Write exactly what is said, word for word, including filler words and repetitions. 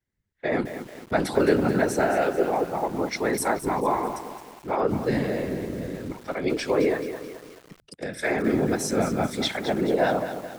فاهم؟ بدخل المدرسة بنقعد نقعد شوية ساعات مع بعض، نقعد آه، محترمين شوية. آه، فاهم؟ بس ما ما فيش حاجة اللي هي